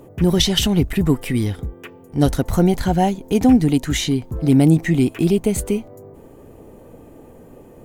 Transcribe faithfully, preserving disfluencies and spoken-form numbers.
Nous recherchons les plus beaux cuirs. Notre premier travail est donc de les toucher, les manipuler et les tester